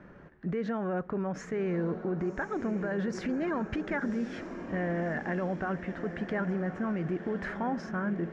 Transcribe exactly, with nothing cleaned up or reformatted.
Déjà, on va commencer au départ. Donc, bah, je suis née en Picardie. Euh, alors, on parle plus trop de Picardie maintenant, mais des Hauts-de-France, hein, de